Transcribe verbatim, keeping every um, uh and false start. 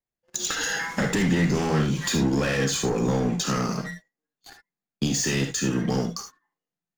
I think they're going to last for a long time, he said to the monk.